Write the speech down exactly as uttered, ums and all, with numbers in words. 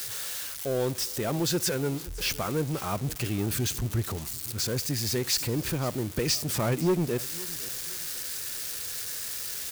Und der muss jetzt einen spannenden Abend kreieren fürs Publikum. Das heißt, diese sechs Kämpfe haben im besten Fall irgendetwas